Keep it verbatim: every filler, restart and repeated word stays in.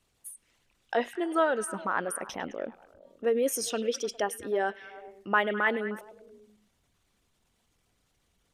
öffnen soll oder das nochmal anders erklären soll. Bei mir ist es schon wichtig, dass ihr meine Meinung